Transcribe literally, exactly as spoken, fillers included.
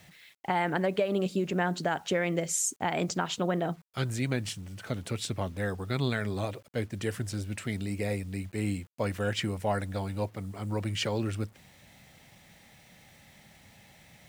Um, and they're gaining a huge amount of that during this uh, international window. And Z mentioned and kind of touched upon there, we're going to learn a lot about the differences between League A and League B by virtue of Ireland going up and, and rubbing shoulders with